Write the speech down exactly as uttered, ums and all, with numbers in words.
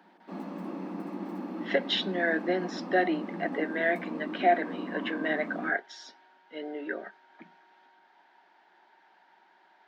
Fitchner then studied at the American Academy of Dramatic Arts in New York.